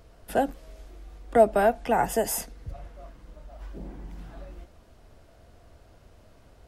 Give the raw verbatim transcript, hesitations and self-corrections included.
for proper classes.